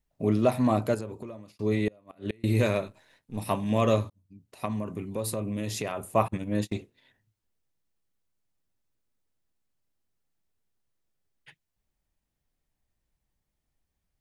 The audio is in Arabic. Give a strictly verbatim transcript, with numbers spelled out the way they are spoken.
واللحمة هكذا باكلها مشوية، مقلية، محمرة، تحمر بالبصل ماشي، على الفحم ماشي.